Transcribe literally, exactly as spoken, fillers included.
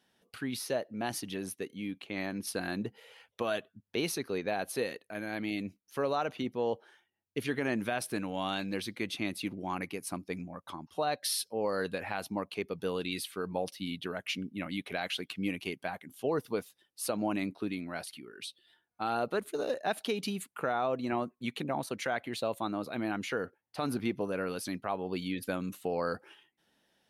preset messages that you can send, but basically that's it. And I mean, for a lot of people, if you're going to invest in one, there's a good chance you'd want to get something more complex or that has more capabilities for multi-direction. You know, you could actually communicate back and forth with someone, including rescuers. Uh, but for the F K T crowd, you know, you can also track yourself on those. I mean, I'm sure tons of people that are listening probably use them for